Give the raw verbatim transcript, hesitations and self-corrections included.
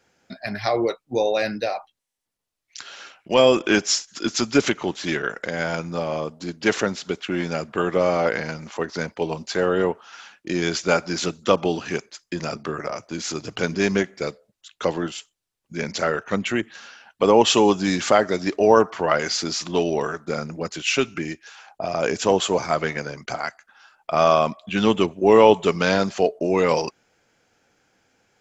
and how it will end up? Well, it's it's a difficult year, and uh, the difference between Alberta and, for example, Ontario is that there's a double hit in Alberta. This is the pandemic that covers the entire country, but also the fact that the oil price is lower than what it should be. Uh, it's also having an impact. Um, you know, the world demand for oil